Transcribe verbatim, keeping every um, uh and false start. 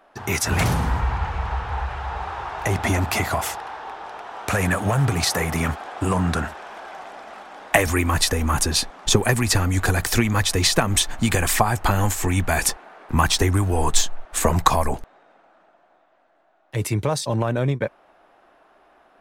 Italy. eight p m kickoff. Playing at Wembley Stadium, London. Every matchday matters, so every time you collect three matchday stamps, you get a five pound free bet. Matchday rewards from Coral. eighteen plus, online only. Bet.